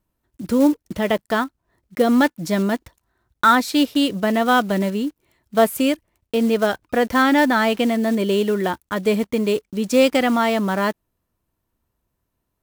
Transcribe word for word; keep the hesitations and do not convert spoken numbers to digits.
Dhoom Dhadaka, Gammat Jammat, Ashi he Banwa Banwi, വസീർ എന്നിവ പ്രധാന നായകനെന്ന നിലയിലുള്ള അദ്ദേഹത്തിന്റെ വിജയകരമായ മറാത്തി